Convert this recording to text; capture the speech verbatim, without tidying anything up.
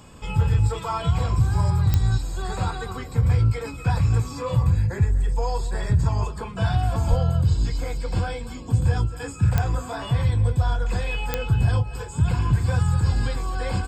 But if somebody else won't, cause I think we can make it, in fact, I'm sure. And if you fall, stand tall and come back for more. You can't complain, you was dealt this hell of a hand without a man feeling helpless. Because too many things